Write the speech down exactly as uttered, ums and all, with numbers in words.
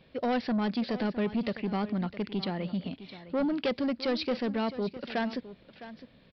और समाजी सतह पर भी तकरीबात मुनक्किद की जा रही हैं। रोमन कैथोलिक चर्च के सरबराह पोप फ्रांसिस